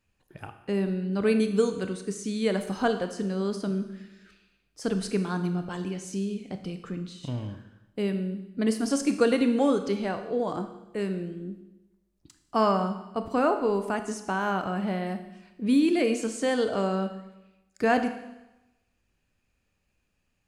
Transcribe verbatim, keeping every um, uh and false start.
Ja. Øhm, når du egentlig ikke ved, hvad du skal sige, eller forholde dig til noget, som, så er det måske meget nemmere bare lige at sige, at det er cringe. Mm. Øhm, men hvis man så skal gå lidt imod det her ord, øhm, og, og prøve på faktisk bare at have hvile i sig selv, og gøre det